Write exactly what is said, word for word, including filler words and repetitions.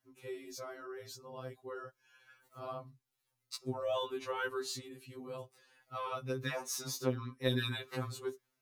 Ks, I R As, and the like, where um, we're all in the driver's seat, if you will. Uh, that that system, and then it comes with